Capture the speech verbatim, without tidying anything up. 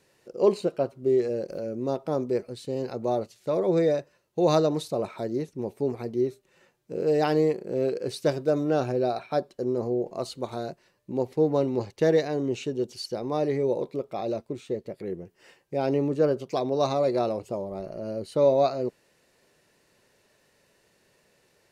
ألصقت بما قام به الحسين عبارة الثورة، وهي هو هذا مصطلح حديث، مفهوم حديث، يعني استخدمناه إلى حد أنه أصبح مفهوما مهترئا من شدة استعماله، وأطلق على كل شيء تقريبا. يعني مجرد تطلع مظاهرة قالوا ثورة، سواء